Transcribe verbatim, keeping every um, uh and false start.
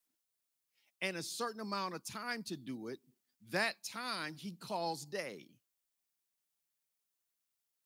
and a certain amount of time to do it, that time he calls day.